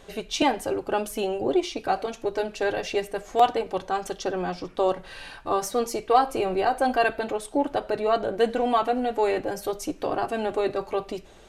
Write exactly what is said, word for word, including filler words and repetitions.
eficiență, lucrăm singuri și că atunci putem cere și este foarte important să cerem ajutor. Sunt situații în viață în care pentru o scurtă perioadă de drum avem nevoie de însoțitor, avem nevoie de ocrotitor.